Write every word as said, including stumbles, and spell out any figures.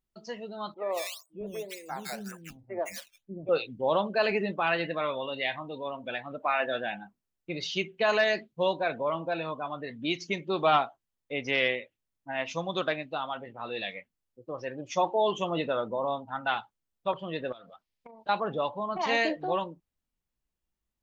হচ্ছে শুধুমাত্র ঠিক আছে। তো গরমকালে কি তুমি পাহাড়ে যেতে পারবে বলো? যে এখন তো গরমকালে, এখন তো পাহাড়ে যাওয়া যায় না, কিন্তু শীতকালে হোক আর গরমকালে হোক আমাদের বিচ কিন্তু বা এই যে মানে সমুদ্রটা কিন্তু আমার বেশ ভালোই লাগে। বুঝতে পারছো? এটা তুমি সকল সময় যেতে পারবে, গরম ঠান্ডা সব সময় যেতে পারবা। তারপর যখন হচ্ছে হ্যাঁ কিন্তু গরম,